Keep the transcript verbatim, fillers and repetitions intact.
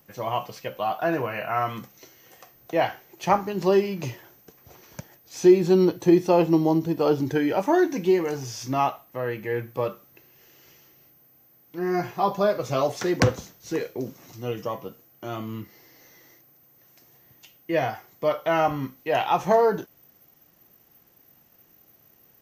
so I'll have to skip that. Anyway, um, yeah, Champions League season two thousand one two thousand two. I've heard the game is not very good, but eh, I'll play it myself. See, but it's, see, oh, nearly dropped it. Um, yeah, but um, yeah, I've heard